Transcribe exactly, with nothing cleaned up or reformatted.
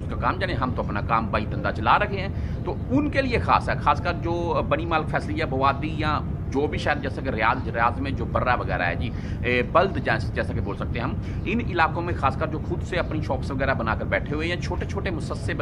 उसका काम जाने, हम तो अपना काम बाई धंधा चला रखे हैं। तो उनके लिए खास है, खासकर जो बनी माल फैसलिया बवादी या जो भी शायद जैसा कि रियाज रियाज में जो बर्रा वगैरह है जी, बल्द जैसा कि बोल सकते हैं हम, इन इलाकों में खासकर जो खुद से अपनी शॉप्स वगैरह बनाकर बैठे हुए हैं, छोटे छोटे मुसस्से